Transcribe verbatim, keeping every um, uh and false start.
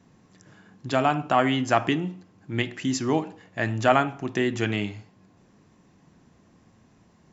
Jalan Tari Zapin Makepeace Road and Jalan Puteh Jerneh